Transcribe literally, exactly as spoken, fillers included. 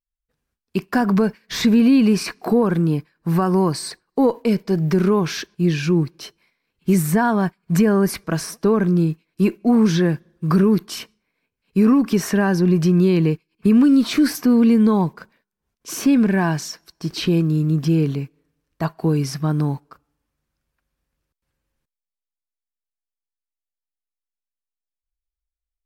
И как бы шевелились корни волос. О, это дрожь и жуть! И зала делалась просторней, и уже грудь. И руки сразу леденели, и мы не чувствовали ног. Семь раз в течение недели такой звонок.